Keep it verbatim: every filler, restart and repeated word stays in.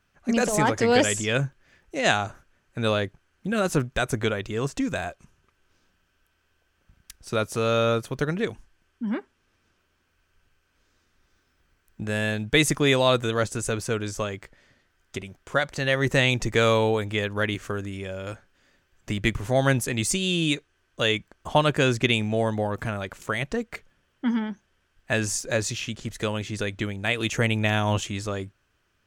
Like, that seems like a good idea. Yeah. And they're like, you know, that's a that's a good idea. Let's do that. So that's uh that's what they're gonna do. Mm-hmm. Then basically a lot of the rest of this episode is like getting prepped and everything to go and get ready for the uh, the big performance. And you see like Honoka's getting more and more kind of like frantic mm-hmm. as as she keeps going. She's like doing nightly training now. She's like